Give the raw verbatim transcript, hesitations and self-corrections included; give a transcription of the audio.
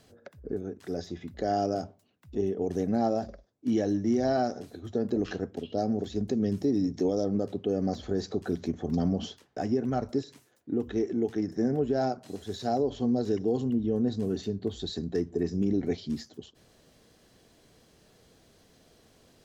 eh, clasificada, eh, ordenada, y al día, justamente lo que reportábamos recientemente, y te voy a dar un dato todavía más fresco que el que informamos ayer martes, lo que, lo que tenemos ya procesado son más de dos millones novecientos sesenta y tres mil registros.